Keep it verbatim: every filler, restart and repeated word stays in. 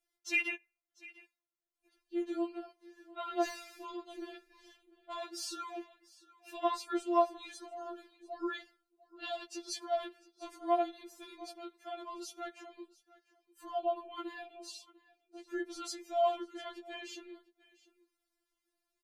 Philosophers will often use the word for to describe a variety of things, but kind of on the spectrum. From on the one hand, the prepossessing thought or preoccupation,